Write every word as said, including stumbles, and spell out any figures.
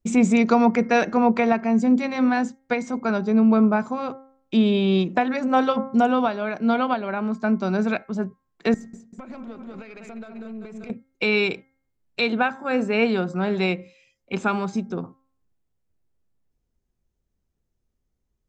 Sí, sí, como que, te- como que la canción tiene más peso cuando tiene un buen bajo y tal vez no lo, no lo valora, no lo valoramos tanto, ¿no? Es, re- o sea, es, por ejemplo, regresando a Queen, ves que eh, el bajo es de ellos, ¿no? El de el famosito.